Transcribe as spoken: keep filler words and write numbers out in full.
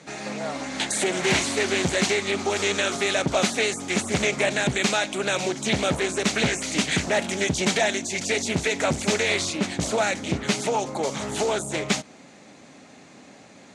sembengisebenza njengimbonina mvela pafesti sinenganame matu na mutima veze blesti nati nichindali chichechi veka fureshi swagi voko voze